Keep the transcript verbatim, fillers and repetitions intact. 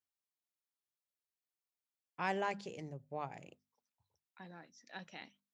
I like it in the white. I like it. Okay.